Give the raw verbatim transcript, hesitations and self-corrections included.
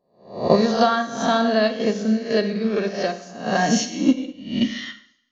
O yüzden sen de kesinlikle bir gün bırakacaksın bence.